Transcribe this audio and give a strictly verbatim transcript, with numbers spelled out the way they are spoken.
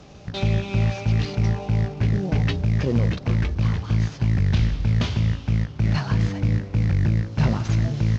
Trenutku. Dala se. Dala se.